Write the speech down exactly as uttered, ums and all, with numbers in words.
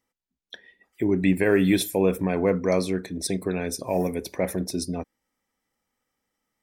It would be very useful if my web browser could synchronize all of its preferences not